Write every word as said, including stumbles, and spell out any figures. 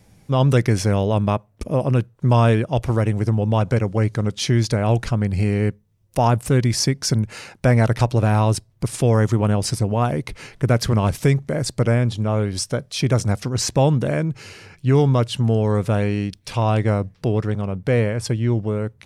I'm the gazelle. I'm up on a, my operating rhythm or my better week on a Tuesday. I'll come in here five thirty-six and bang out a couple of hours before everyone else is awake, because that's when I think best. But Ange knows that she doesn't have to respond then. You're much more of a tiger bordering on a bear, so you'll work